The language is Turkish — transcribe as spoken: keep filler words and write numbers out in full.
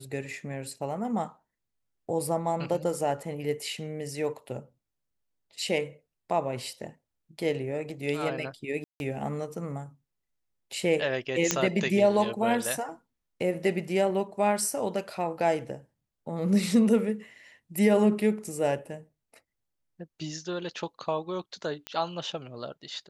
görüşmüyoruz falan ama o Hı zamanda hı. da zaten iletişimimiz yoktu. Şey, baba işte geliyor, gidiyor, Aynen. yemek yiyor, gidiyor. Anladın mı? Şey, Eve geç evde bir saatte diyalog geliyor böyle. varsa, evde bir diyalog varsa o da kavgaydı. Onun dışında bir diyalog yoktu zaten. Bizde öyle çok kavga yoktu da anlaşamıyorlardı işte.